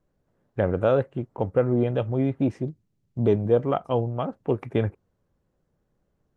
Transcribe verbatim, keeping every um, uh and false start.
La verdad es que comprar vivienda es muy difícil, venderla aún más porque tienes